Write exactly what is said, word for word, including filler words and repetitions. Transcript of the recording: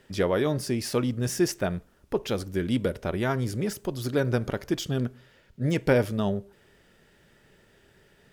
działający i solidny system, podczas gdy libertarianizm jest pod względem praktycznym niepewną,